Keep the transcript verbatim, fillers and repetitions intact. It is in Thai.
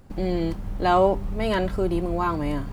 อืมแล้วไม่งั้นคืนนี้มึงว่างไหมอ่ะ